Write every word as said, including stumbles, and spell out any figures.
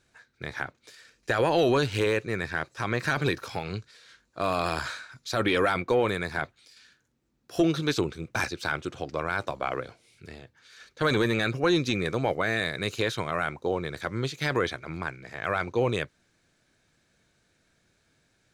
นะครับแต่ว่าโอเวอร์เฮดเนี่ยนะครับทำให้ค่าผลิตของเอ่อซาอุดิอารามโกเนี่ยนะครับพุ่งขึ้นไปสูงถึง แปดสิบสามจุดหก ดอลลาร์ต่อบาร์เรลนะฮะทำไมถึงเป็นอย่างนั้นเพราะว่าจริงๆเนี่ยต้องบอกว่าในเคสของอารามโกเนี่ยนะครับไม่ใช่แค่บริษัทน้ำมันนะฮะอารามโกเนี่ย